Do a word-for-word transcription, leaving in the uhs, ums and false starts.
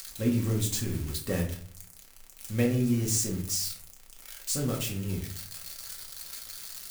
Lady Rose too was dead, many years since, so much he knew.